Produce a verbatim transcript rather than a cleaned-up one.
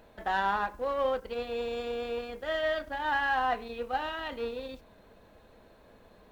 Да кудри да завивались.